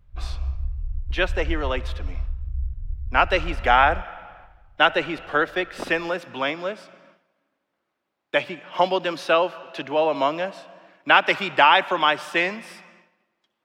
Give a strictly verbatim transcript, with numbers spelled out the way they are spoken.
just that he relates to me. Not that he's God, not that he's perfect, sinless, blameless, that he humbled himself to dwell among us, not that he died for my sins,